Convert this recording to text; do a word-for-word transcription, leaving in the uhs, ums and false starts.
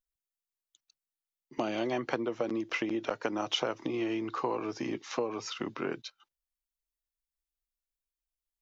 Mae angen penderfynu pryd ac yna trefnu ein cwrdd i ffwrdd rhywbryd.